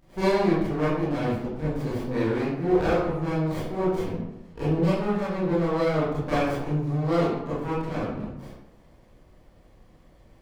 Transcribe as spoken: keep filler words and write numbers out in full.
failure to recognize the Princess Mary grew out of one's fortune in never having been allowed to bask in the light of her countenance.